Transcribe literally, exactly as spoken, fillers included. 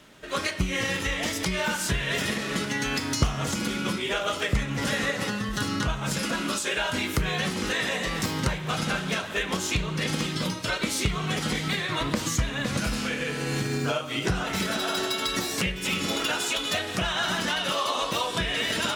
Lo que tienes que hacer, vas uniendo miradas de gente, vas aceptando será diferente. Hay batallas de emociones y contradicciones que queman tu ser. La diaria, estimulación temprana.